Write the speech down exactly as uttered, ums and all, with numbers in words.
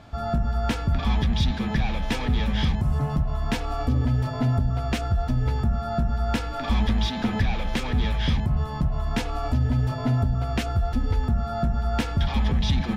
Home Chico, California. Home Chico, California.